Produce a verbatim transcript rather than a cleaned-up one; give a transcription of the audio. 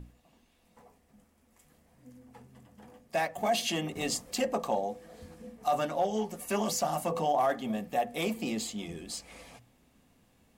That question is typical of an old philosophical argument that atheists use